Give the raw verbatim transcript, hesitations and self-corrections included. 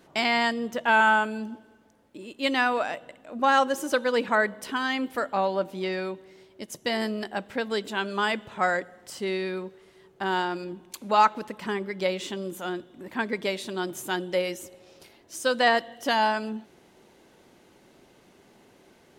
And, um, you know, while this is a really hard time for all of you, it's been a privilege on my part to um, walk with the congregations on the congregation on Sundays, so that um,